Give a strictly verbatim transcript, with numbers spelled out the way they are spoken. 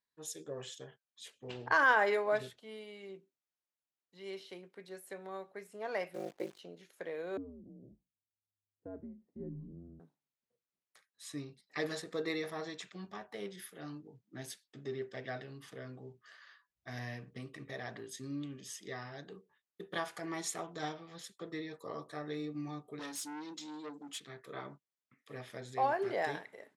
Você gosta? Tipo, Ah, eu de acho que de recheio podia ser uma coisinha leve, um peitinho de frango, sabe, desfiadinho. Sim. Aí você poderia fazer tipo um patê de frango, né, você poderia pegar ali um frango, eh, bem temperadozinho, desfiado, e pra ficar mais saudável você poderia colocar ali uma colherzinha de iogurte natural, pra fazer o Olha, patê. eh